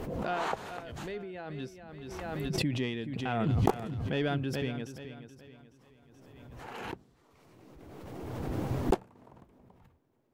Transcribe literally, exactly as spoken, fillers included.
Uh, uh, maybe I'm just, I'm just, I'm just too jaded. Too I, don't know. I don't know. Maybe I'm just maybe being I'm just a. Being a